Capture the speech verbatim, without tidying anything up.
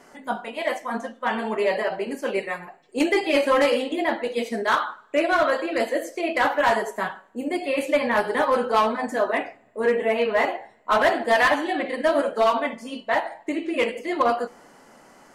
கம்பெனியை ரெஸ்பான்சிபிள் பண்ண முடியாது அப்படின்னு சொல்லிடுறாங்க. இந்த கேஸோட இந்தியன் அப்ளிகேஷன் தான் Premavathi versus state of Rajasthan. இந்த கேஸ்ல என்ன ஆகுதுன்னா, ஒரு கவர்மெண்ட் சர்வெண்ட், ஒரு டிரைவர், அவர் கராஜ்ல விட்டிருந்த ஒரு கவர்மெண்ட் ஜீப்பை திருப்பி எடுத்துட்டு ஒர்க்கு